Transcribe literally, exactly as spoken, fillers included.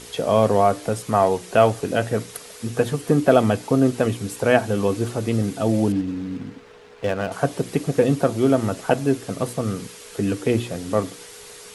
اتش ار وقعدت اسمع وبتاع، وفي الاخر انت شفت، انت لما تكون انت مش مستريح للوظيفة دي من اول، يعني حتى التكنيكال انترفيو لما تحدد كان اصلا في اللوكيشن برضه